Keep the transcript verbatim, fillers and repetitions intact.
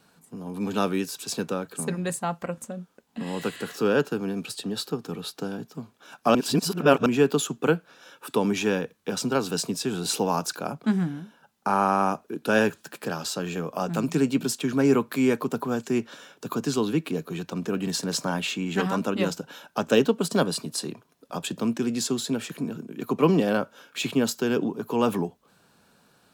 No, možná víc, přesně tak. No. sedmdesát procent. No, tak, tak to je, to je prostě město, to roste, je to. Ale myslím si, že je to super v tom, že já jsem teda z vesnice, ze Slovácka, mm-hmm. a to je krása, že jo, ale tam ty lidi prostě už mají roky jako takové ty, takové ty zlozvyky, jako že tam ty rodiny se nesnáší, že jo, tam ta rodina... Jo. A tady je to prostě na vesnici. A přitom ty lidi jsou si na všechny, jako pro mě, na všichni na stejné jako levelu.